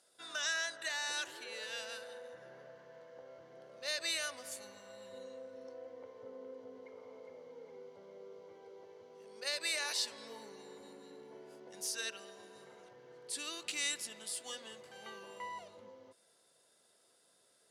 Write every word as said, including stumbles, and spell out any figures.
Mind out here. Maybe I'm a fool. Maybe I should move and settle. Two kids in a swimming pool.